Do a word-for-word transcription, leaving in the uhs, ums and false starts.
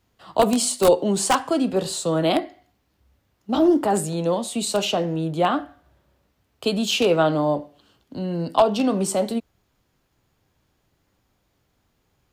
Ho visto un sacco di persone, ma un casino sui social media, che dicevano oggi non mi sento di